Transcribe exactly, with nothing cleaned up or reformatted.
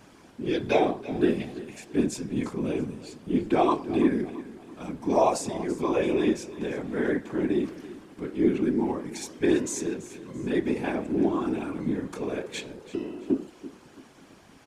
You don't need expensive ukuleles. You don't need a glossy ukuleles. They're very pretty, but usually more expensive. Maybe have one out of your collection.